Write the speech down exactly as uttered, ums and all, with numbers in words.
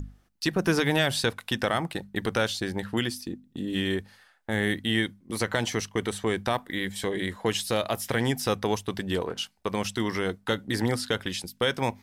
Типа ты загоняешься в какие-то рамки и пытаешься из них вылезти, и, и заканчиваешь какой-то свой этап, и все, и хочется отстраниться от того, что ты делаешь, потому что ты уже как, изменился как личность. Поэтому